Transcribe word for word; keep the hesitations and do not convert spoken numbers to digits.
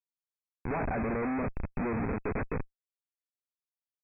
ya adịrị mma n'obodo.